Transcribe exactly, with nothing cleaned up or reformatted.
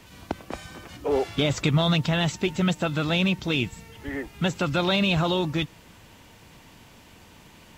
Hello. Yes, good morning. Can I speak to Mister Delaney, please? Speaking. Mister Delaney, hello, good...